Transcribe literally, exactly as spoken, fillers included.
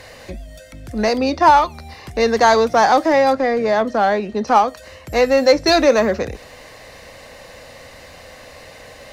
let me talk. And the guy was like, okay, okay, yeah, I'm sorry, you can talk. And then they still didn't let her finish.